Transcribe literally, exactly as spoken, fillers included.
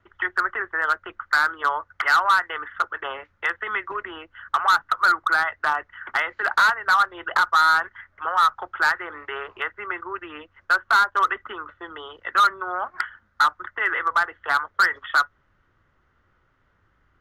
Just to tell you, they're going to take from you. You want them something there. You see me good day. I want something look like that. And you see the all in our need the happen. I want a couple of them there. You see me good day. Just start out the things for me. I don't know. I have to tell everybody say I'm a friend shop.